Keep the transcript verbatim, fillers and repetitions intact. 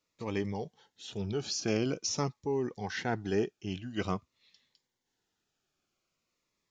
Sur Léman sont Neufcelles, Saint-Paul-en-Chablais et Lugrain.